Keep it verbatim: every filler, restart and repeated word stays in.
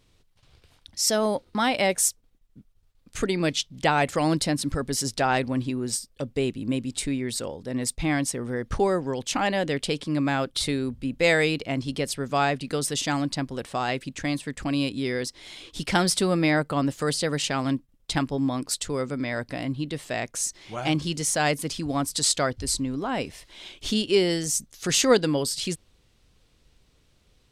So my ex pretty much died, for all intents and purposes, died when he was a baby, maybe two years old. And his parents, they were very poor, rural China. They're taking him out to be buried, and he gets revived. He goes to the Shaolin Temple at five. He trains for twenty-eight years. He comes to America on the first ever Shaolin Temple monks tour of America, and he defects. Wow. And he decides that he wants to start this new life. He is, for sure, the most... he's